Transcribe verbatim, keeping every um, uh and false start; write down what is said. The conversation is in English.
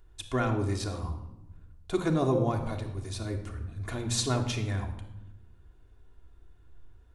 his brow with his arm, took another wipe at it with his apron, and came slouching out.